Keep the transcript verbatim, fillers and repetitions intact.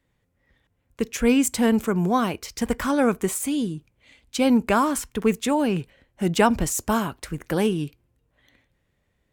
The trees turned from white to the colour of the sea. Jen gasped with joy. Her jumper sparked with glee.